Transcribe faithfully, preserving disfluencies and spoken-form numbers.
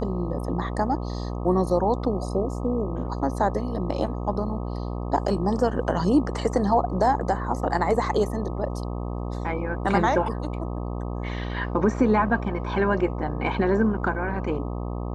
في ال في المحكمة ونظراته وخوفه، ومحمد سعداني لما قام حضنه. لا المنظر رهيب، بتحس ان هو ده ده حصل. انا عايزه حق ياسين دلوقتي، ايوه انا كان معاكي. تحفه. بصي اللعبه كانت حلوه جدا، احنا لازم نكررها تاني.